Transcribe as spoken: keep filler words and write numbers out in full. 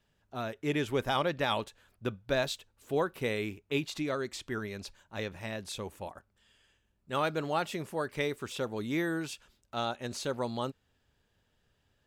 Uh, it is without a doubt the best four K H D R experience I have had so far. Now, I've been watching four K for several years uh, and several months.